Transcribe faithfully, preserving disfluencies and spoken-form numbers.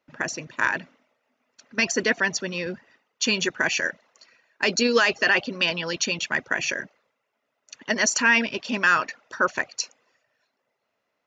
pressing pad. It makes a difference when you change your pressure. I do like that I can manually change my pressure. And this time it came out perfect.